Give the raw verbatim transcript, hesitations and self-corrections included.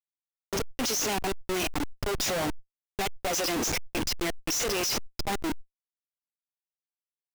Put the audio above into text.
Just not only cultural, many residents coming to nearby cities from